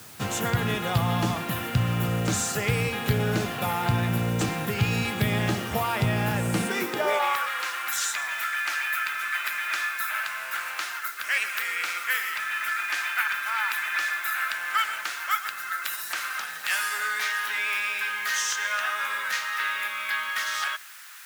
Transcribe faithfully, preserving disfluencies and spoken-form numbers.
Turn it off to say goodbye, to leave in quiet. See ya. Hey, hey, hey. Everything you show.